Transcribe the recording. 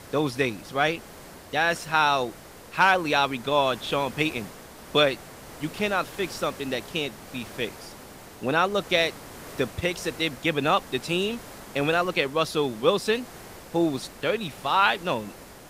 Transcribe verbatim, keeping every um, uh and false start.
those days, right? That's how highly I regard Sean Payton. But you cannot fix something that can't be fixed. When I look at the picks that they've given up, the team, and when I look at Russell Wilson, who's thirty-five, no,